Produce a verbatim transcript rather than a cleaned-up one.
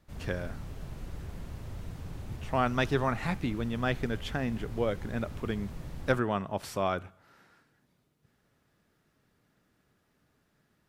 care. Try and make everyone happy when you're making a change at work and end up putting everyone offside.